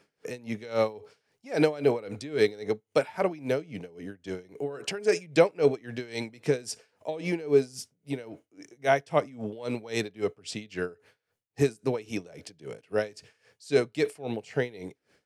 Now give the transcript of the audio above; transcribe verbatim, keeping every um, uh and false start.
and you go, yeah, no, I know what I'm doing. And they go, but how do we know you know what you're doing? Or it turns out you don't know what you're doing because all you know is, you know, a guy taught you one way to do a procedure, his the way he liked to do it, right? So get formal training.